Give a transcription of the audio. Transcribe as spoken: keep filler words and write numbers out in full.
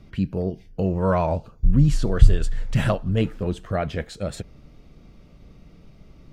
people overall resources to help make those projects uh,